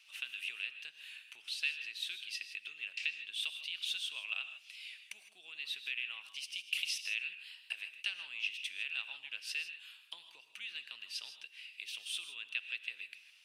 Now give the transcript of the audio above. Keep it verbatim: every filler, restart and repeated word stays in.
fin de Violette pour celles et ceux qui s'étaient donné la peine de sortir ce soir-là. Pour couronner ce bel élan artistique, Christelle, avec talent et gestuelle, a rendu la scène encore plus incandescente et son solo interprété avec